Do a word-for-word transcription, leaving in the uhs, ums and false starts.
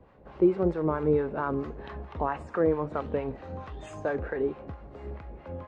These ones remind me of um, ice cream or something. So pretty.